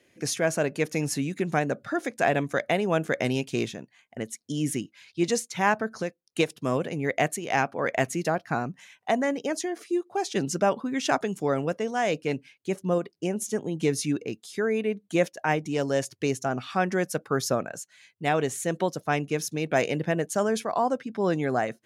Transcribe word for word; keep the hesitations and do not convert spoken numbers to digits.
the stress out of gifting so you can find the perfect item for anyone for any occasion. And it's easy. You just tap or click gift mode in your Etsy app or Etsy dot com and then answer a few questions about who you're shopping for and what they like. And gift mode instantly gives you a curated gift idea list based on hundreds of personas. Now it is simple to find gifts made by independent sellers for all the people in your life.